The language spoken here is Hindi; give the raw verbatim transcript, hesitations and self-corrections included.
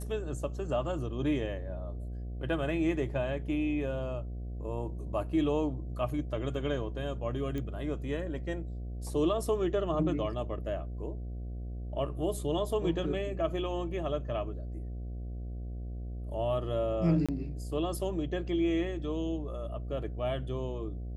इसमें सबसे ज्यादा जरूरी है बेटा, मैंने ये देखा है कि बाकी लोग काफी तगड़े तगड़े होते हैं, बॉडी वॉडी बनाई होती है, लेकिन सोलह सौ मीटर वहां पे दौड़ना पड़ता है आपको, और वो सोलह सौ मीटर में काफी लोगों की हालत खराब हो जाती है। और सोलह सौ मीटर के लिए जो आपका रिक्वायर्ड जो